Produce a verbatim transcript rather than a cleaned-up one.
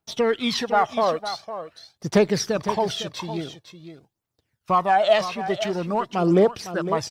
Stir each of our hearts to take a step closer to you. Father, I ask you that you'd anoint my lips, that my